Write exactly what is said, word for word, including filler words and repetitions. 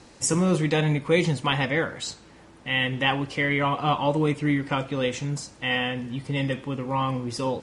Some of those redundant equations might have errors, and that would carry all, uh, all the way through your calculations, and you can end up with a wrong result.